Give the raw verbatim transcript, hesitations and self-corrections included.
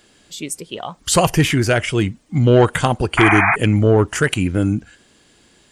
issues to heal. Soft tissue is actually more complicated and more tricky than